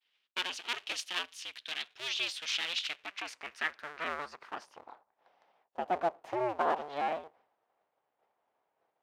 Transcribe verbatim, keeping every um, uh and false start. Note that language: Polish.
oraz orkiestracji, które później słyszeliście podczas koncertu Game Music Festival. Dlatego tym bardziej